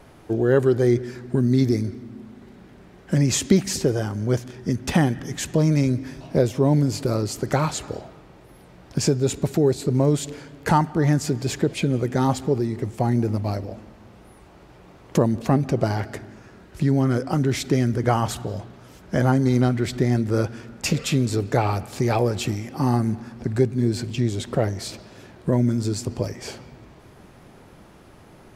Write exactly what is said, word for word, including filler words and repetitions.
or wherever they were meeting. And he speaks to them with intent, explaining, as Romans does, the gospel. I said this before, it's the most comprehensive description of the gospel that you can find in the Bible. From front to back, if you want to understand the gospel, and I mean understand the teachings of God, theology on the good news of Jesus Christ, Romans is the place.